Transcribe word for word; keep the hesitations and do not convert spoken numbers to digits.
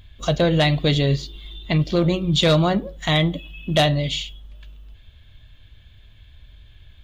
other languages, including German and Danish.